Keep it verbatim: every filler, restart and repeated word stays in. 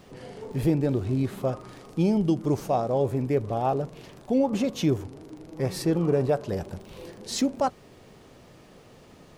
vendendo rifa, indo para o farol vender bala, com o objetivo, é ser um grande atleta. Se o